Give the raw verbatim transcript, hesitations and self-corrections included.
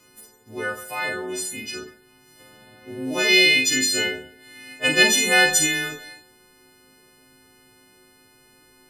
where fire was featured. Way too simple. And then she had to